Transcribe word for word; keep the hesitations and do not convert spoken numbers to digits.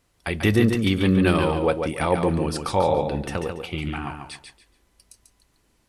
I didn't even know what the album was called until it came out.